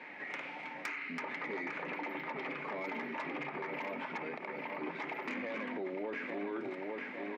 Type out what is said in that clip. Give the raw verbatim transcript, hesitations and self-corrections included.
In this case, we put the caution to the mechanical washboard.